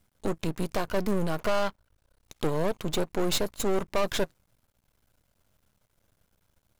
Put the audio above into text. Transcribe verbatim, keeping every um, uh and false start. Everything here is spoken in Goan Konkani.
ओ टी पी ताका दिवनाका. तो तुजे पयशे चोरपाक शक